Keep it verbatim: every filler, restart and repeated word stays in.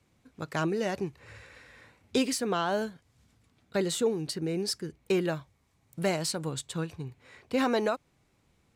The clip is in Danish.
Hvor gammel er den? Ikke så meget relationen til mennesket, eller hvad er så vores tolkning? Det har man nok